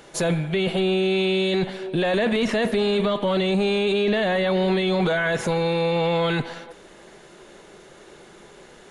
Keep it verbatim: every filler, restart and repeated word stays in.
مسبحين للبث في بطنه إلى يوم يبعثون